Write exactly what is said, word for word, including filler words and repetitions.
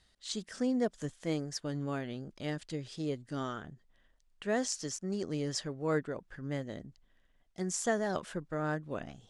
She cleaned up the things one morning after he had gone, dressed as neatly as her wardrobe permitted, and set out for Broadway.